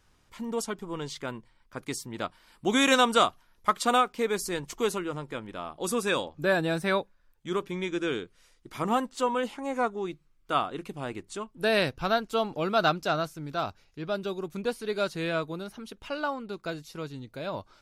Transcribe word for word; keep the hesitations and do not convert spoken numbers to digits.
판도 살펴보는 시간 갖겠습니다. 목요일의 남자 박찬하 케이비에스엔 축구 해설위원 함께합니다. 어서 오세요. 네, 안녕하세요. 유럽 빅리그들 반환점을 향해 가고 있다 이렇게 봐야겠죠? 네, 반환점 얼마 남지 않았습니다. 일반적으로 분데스리가 제외하고는 삼십팔 라운드까지 치러지니까요.